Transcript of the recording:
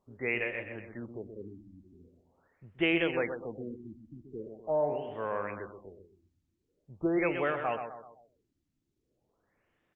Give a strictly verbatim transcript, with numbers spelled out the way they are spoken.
data and Hadoop implementation, data lake for being all over our industry, data warehouse